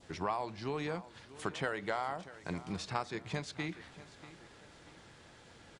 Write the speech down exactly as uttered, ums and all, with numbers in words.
Raul Julia for Terry Garr and Nastasia Kinski.